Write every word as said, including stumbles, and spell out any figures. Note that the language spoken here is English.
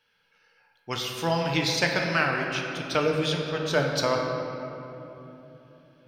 was from his second marriage to television presenter